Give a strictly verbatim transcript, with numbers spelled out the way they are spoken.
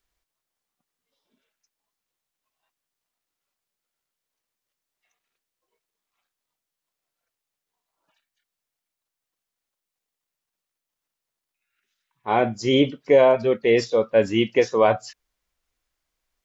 हाँ, जीभ का जो टेस्ट होता है, जीभ के स्वाद